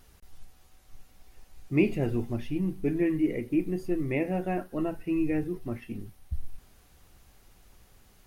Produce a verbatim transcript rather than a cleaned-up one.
Meta-Suchmaschinen bündeln die Ergebnisse mehrerer unabhängiger Suchmaschinen.